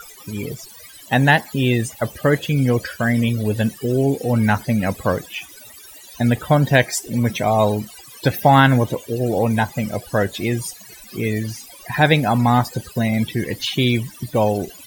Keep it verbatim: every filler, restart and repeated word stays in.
years, and that is approaching your training with an all or nothing approach. And the context in which I'll define what the all or nothing approach is, is having a master plan to achieve goal